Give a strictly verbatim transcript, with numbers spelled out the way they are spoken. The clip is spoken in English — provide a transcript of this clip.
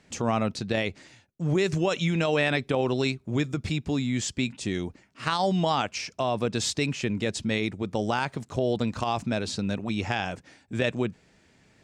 Toronto today. With what you know anecdotally, with the people you speak to, how much of a distinction gets made with the lack of cold and cough medicine that we have that would